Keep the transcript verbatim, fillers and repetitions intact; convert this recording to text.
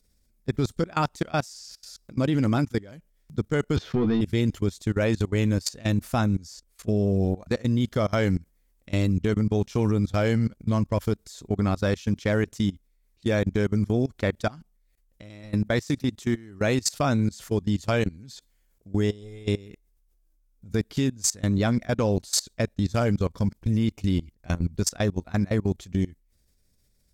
It was put out to us not even a month ago. The purpose for the event was to raise awareness and funds for the Aniko Home and Durbanville Children's Home, non-profit organization, charity here in Durbanville, Cape Town. And basically to raise funds for these homes where the kids and young adults at these homes are completely um, disabled, unable to do